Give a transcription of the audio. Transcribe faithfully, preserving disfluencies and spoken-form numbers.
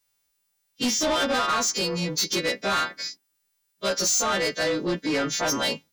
He thought about asking him to give it back, but decided that it would be unfriendly.